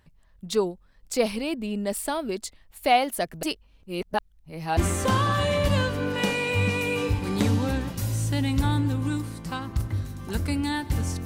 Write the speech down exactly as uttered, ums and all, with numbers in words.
ਜੋ ਚਿਹਰੇ ਦੀ ਨਸਾਂ ਵਿੱਚ ਫੈਲ ਸਕਦਾ ਹੈ।